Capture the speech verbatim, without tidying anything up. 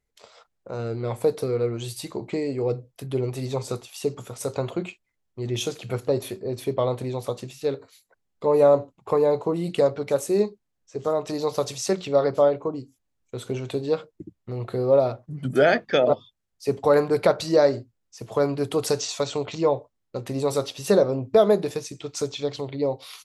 Euh, mais en fait, euh, la logistique, ok, il y aura peut-être de l'intelligence artificielle pour faire certains trucs, mais il y a des choses qui peuvent pas être fait- être faites par l'intelligence artificielle. Quand il y a un, quand il y a un colis qui est un peu cassé, c'est pas l'intelligence artificielle qui va réparer le colis. Tu vois ce que je veux te dire? Donc euh, voilà. D'accord. Ces problèmes de K P I, ces problèmes de taux de satisfaction client. L'intelligence artificielle, elle va nous permettre de faire ces taux de satisfaction client.